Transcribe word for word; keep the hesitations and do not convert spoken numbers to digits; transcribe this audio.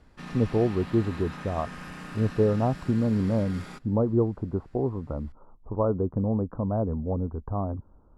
Smith Oldwick is a good shot, and if there are not too many men, he might be able to dispose of them, provided they can only come at him one at a time.